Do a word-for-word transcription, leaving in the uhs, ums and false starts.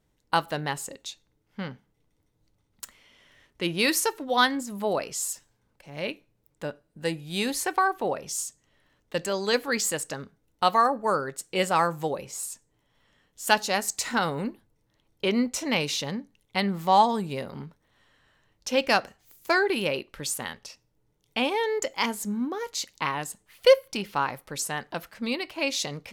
of the message. Hmm. The use of one's voice, okay, the, the use of our voice, the delivery system of our words is our voice, such as tone, intonation, and volume, take up thirty-eight percent, and as much as fifty-five percent of communication